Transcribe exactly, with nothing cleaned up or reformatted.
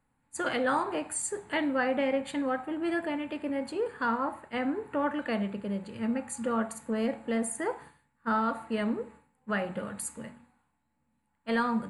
So along x and y direction, what will be the kinetic energy? Half m total kinetic energy, mx dot square plus half m y dot square. Along